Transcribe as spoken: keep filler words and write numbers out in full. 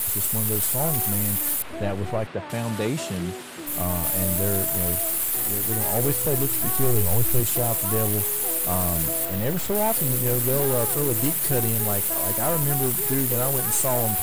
Just one of those songs, man, that was like the foundation. Uh, and they're, you know, they're, they're gonna always play "Look to the Kill." They're gonna always play "Shout the Devil." Um, and every so often, you know, they'll uh, throw a deep cut in. Like, like I remember, dude, when I went and saw them